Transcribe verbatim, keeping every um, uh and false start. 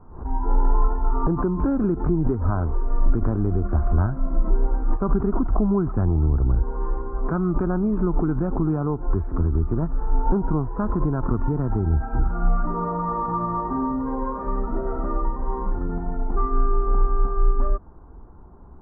Întâmplările pline de haz pe care le veți afla s-au petrecut cu mulți ani în urmă, cam pe la mijlocul veacului al optsprezecelea, într-un sat din apropierea Veneției.